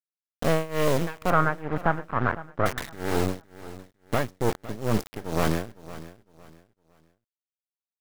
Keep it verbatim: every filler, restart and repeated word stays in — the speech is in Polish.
na koronawirusa wykonać. Tak. Państwo przywołam skrzyżowanie.